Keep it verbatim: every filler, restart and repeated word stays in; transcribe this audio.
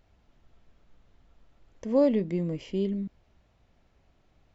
твой любимый фильм